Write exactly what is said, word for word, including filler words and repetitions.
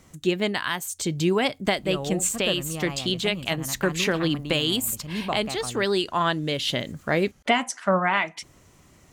given us to do it, that they can stay strategic and scripturally based and just really on mission, right? That's correct.